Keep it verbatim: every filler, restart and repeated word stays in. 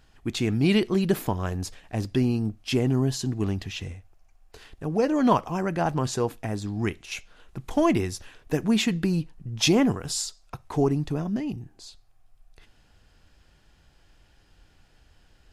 which he immediately defines as being generous and willing to share. Now, whether or not I regard myself as rich, the point is that we should be generous according to our means.